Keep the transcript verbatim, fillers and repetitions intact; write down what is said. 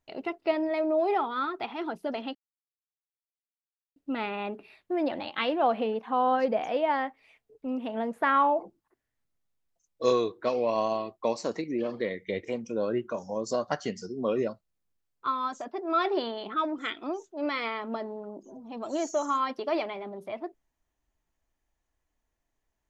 kiểu trekking leo núi đồ á, tại thấy hồi xưa bạn hay mà nhưng mà dạo này ấy rồi thì thôi để uh, hẹn lần sau. Ừ, cậu uh, có sở thích gì không? Kể kể thêm cho tớ đi, cậu có do phát triển sở thích mới gì không? Ờ, sở thích mới thì không hẳn, nhưng mà mình thì vẫn như xưa thôi, chỉ có dạo này là mình sẽ thích